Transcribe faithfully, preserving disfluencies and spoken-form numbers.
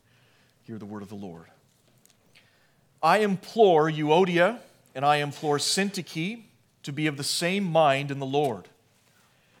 Hear the word of the Lord. I implore Euodia and I implore Syntyche to be of the same mind in the Lord.